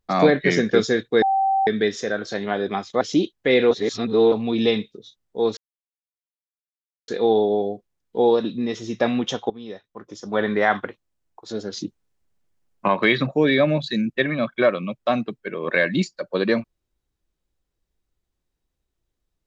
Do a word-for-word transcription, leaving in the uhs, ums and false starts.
Ah, ok, fuertes, ok. entonces pueden vencer a los animales más fácil, sí, pero son muy lentos o, o, o necesitan mucha comida porque se mueren de hambre, cosas así. Ah, ok, es un juego, digamos, en términos, claro, no tanto, pero realista, podríamos.